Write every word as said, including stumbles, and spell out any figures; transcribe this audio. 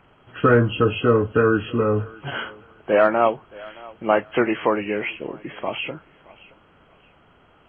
Trains are so very slow. They are now. In like thirty, forty years, it will be faster.